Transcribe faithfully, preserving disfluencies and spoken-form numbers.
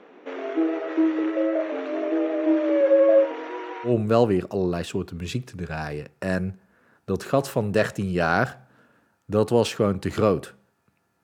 Om wel weer allerlei soorten muziek te draaien. En dat gat van dertien jaar, dat was gewoon te groot.